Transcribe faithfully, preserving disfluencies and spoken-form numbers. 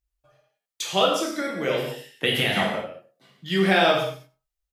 tons of goodwill. They can't help it. You have